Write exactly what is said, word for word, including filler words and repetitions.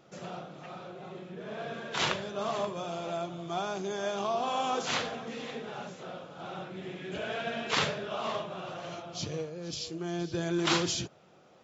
چشم دلگوش